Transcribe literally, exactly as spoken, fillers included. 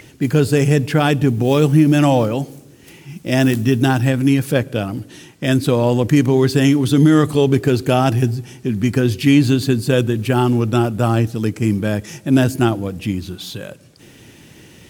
because they had tried to boil him in oil, and it did not have any effect on him. And so all the people were saying it was a miracle because God had, because Jesus had said that John would not die till he came back. And that's not what Jesus said.